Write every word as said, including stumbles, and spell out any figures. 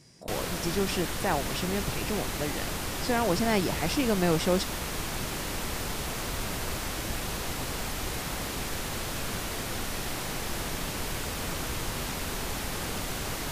活，以及就是在我们身边陪着我们的人。虽然我现在也还是一个没有休息。